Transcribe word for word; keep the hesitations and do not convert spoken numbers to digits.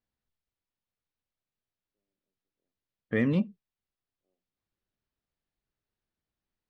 فاهمني؟